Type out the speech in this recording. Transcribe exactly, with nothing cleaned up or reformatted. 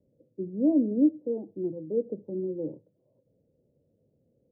Є місце наробити помилок.